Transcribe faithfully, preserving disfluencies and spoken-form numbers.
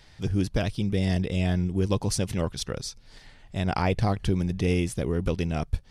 the Who's backing band and with local symphony orchestras. And I talked to him in the days that we were building up,